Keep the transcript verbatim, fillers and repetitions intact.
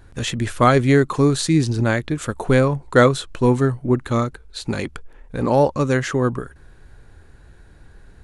There should be five-year closed seasons enacted for quail, grouse, plover, woodcock, snipe, and all other shorebirds.